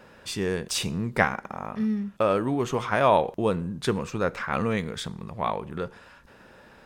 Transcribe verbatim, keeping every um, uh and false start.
一些情感啊。嗯，呃，如果说还要问这本书在谈论一个什么的话，我觉得